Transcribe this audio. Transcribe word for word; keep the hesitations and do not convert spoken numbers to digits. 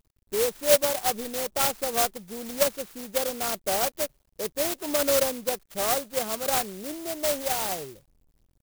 पेशेवर अभिनेता सभक जूलियस सीजर नाटक एतेक मनोरंजक छल जे हमरा नींद नहि आयल।